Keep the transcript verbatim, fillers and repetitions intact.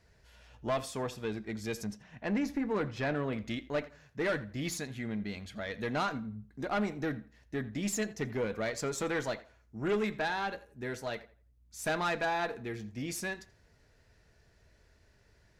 Love, source of existence. And these people are generally de- like they are decent human beings, right? They're not. I mean, they're they're decent to good, right? So so there's like really bad. There's like semi bad. There's decent.